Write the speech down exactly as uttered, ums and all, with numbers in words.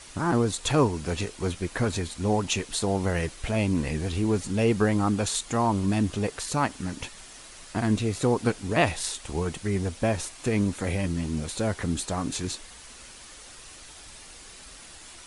I was told that it was because his lordship saw very plainly that he was labouring under strong mental excitement, and he thought that rest would be the best thing for him in the circumstances.